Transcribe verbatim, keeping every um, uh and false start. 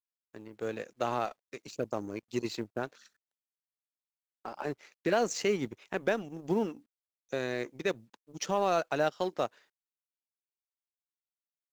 Hani böyle daha iş adamı, girişim falan. A- Hani biraz şey gibi. Yani ben bu- bunun e, bir de bu çağla alakalı da